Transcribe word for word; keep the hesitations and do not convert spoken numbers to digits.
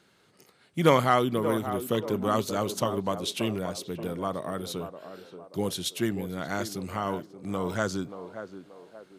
You know how, you know, radio can affect it, but I was I was talking about the streaming aspect that a lot of artists are going to streaming, and I asked them how, you know, has it